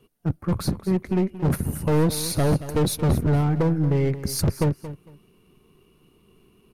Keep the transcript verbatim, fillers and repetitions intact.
Approximately a fourth southwest of Larder Lake, Suffolk.